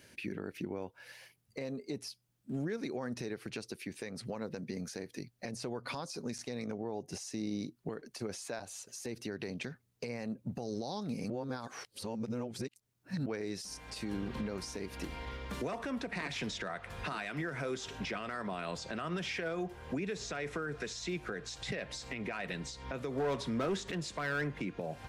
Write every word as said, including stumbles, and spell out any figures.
computer, if you will. And it's really orientated for just a few things, one of them being safety. And so we're constantly scanning the world to see, or to assess safety or danger. And belonging in ways to know safety. Welcome to Passion Struck. Hi, I'm your host, John R. Miles, and on the show, we decipher the secrets, tips, and guidance of the world's most inspiring people